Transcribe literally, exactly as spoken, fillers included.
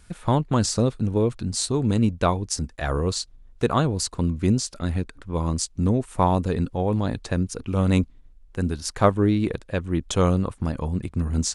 I found myself involved in so many doubts and errors that I was convinced I had advanced no farther in all my attempts at learning than the discovery at every turn of my own ignorance